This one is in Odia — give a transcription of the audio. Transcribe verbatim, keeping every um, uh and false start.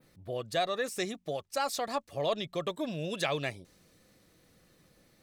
ବଜାରରେ ସେହି ପଚାସଢ଼ା ଫଳ ନିକଟକୁ ମୁଁ ଯାଉନାହିଁ।